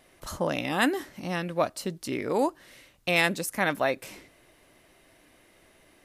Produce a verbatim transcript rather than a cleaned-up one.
plan and what to do, and just kind of like